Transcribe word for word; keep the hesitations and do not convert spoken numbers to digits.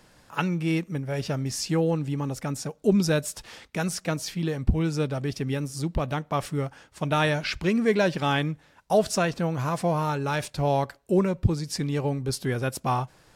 angeht, mit welcher Mission, wie man das Ganze umsetzt. Ganz, ganz viele Impulse, da bin ich dem Jens super dankbar für. Von daher springen wir gleich rein. Aufzeichnung, H V H, Live-Talk, ohne Positionierung bist du ersetzbar.